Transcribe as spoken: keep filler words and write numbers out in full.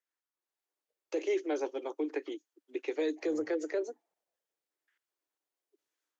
تكييف مثلا، فنقول تكييف بكفاءة كذا كذا كذا،